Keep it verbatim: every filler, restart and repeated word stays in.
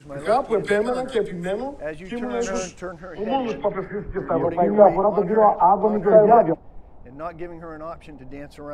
που επέμενα και επιμένω και ήμουν ο μόνος που απευθύνθηκε στα ευρωπαϊκά. Αφορά τον κύριο Άδωνη Γεωργιάδη.